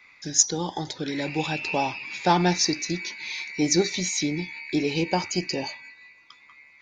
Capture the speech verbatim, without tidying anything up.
Store entre les laboratoires pharmaceutiques, les officines et les répartiteurs.